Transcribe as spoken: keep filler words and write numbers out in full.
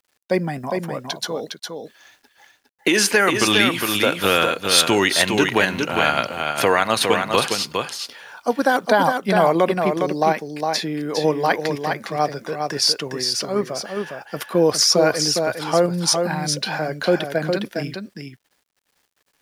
they may not they have may worked, not at, worked at all. Is there a, Is belief, there a belief that the, the story ended when, when uh, Theranos went bust? Went bust? Oh, without doubt. Without you know, doubt. a lot of you know, people, lot of like, people like to, or likely or think rather that rather this story, this story is, over. is over. Of course, of course uh, Elizabeth, uh, Elizabeth Holmes, Holmes and her co-defendant, co-defendant the